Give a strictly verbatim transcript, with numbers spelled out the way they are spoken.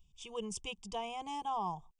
She wouldn't speak to Diana at all.